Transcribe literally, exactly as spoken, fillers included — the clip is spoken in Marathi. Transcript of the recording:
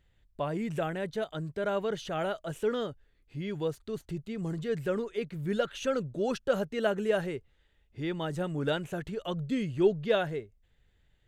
पायी जाण्याच्या अंतरावर शाळा असणं ही वस्तुस्थिती म्हणजे जणू एक विलक्षण गोष्ट हाती लागली आहे. हे माझ्या मुलांसाठी अगदी योग्य आहे.